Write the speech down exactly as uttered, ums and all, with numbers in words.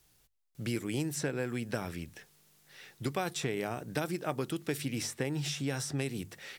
Biruințele lui David. După aceea, David a bătut pe filisteni și i-a smerit